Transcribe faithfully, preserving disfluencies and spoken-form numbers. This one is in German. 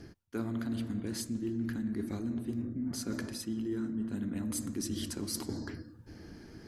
Daran kann ich beim besten Willen keinen Gefallen finden, sagte Silja mit einem ernsten Gesichtsausdruck.